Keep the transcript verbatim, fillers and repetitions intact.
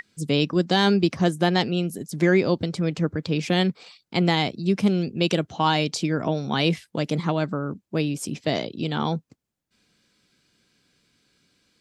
vague with them, because then that means it's very open to interpretation and that you can make it apply to your own life, like in however way you see fit, you know?